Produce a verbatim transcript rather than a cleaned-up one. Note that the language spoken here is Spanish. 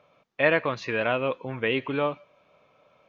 Era considerado un vehículo